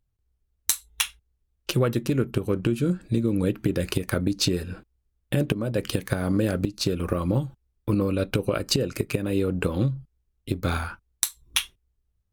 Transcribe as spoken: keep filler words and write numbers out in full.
Kiwaco ki lutuko ducu ni gungwec pi dakika abicel. Ento ma dakika me abicel oromo, onongo latuko acel keken aye odong i bar.